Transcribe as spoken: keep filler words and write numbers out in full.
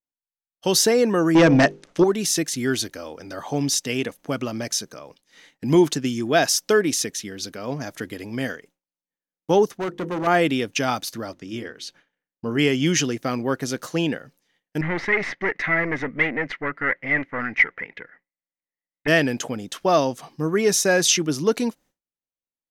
Jose and Maria met forty-six years ago in their home state of Puebla, Mexico, and moved to the U S thirty-six years ago after getting married. Both worked a variety of jobs throughout the years. Maria usually found work as a cleaner, and Jose split time as a maintenance worker and furniture painter. Then, in twenty twelve, Maria says she was looking